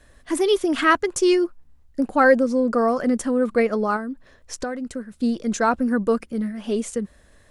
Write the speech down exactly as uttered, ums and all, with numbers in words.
"Has anything happened to you?" inquired the little girl in a tone of great alarm, starting to her feet and dropping her book in her haste. And